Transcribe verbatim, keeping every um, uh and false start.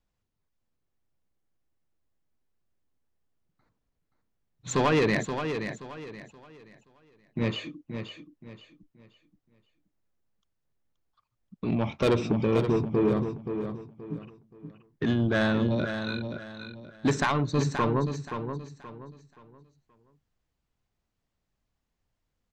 صغير يعني صغير يعني صغير يعني صغير يعني ماشي ماشي ماشي ماشي ماشي. محترف في الدوريات الأوروبية. ال لسه عامل مسلسل في رمضان.